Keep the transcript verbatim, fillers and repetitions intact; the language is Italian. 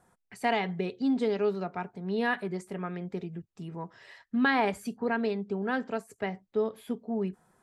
sarebbe ingeneroso da parte mia ed estremamente riduttivo, ma è sicuramente un altro aspetto su cui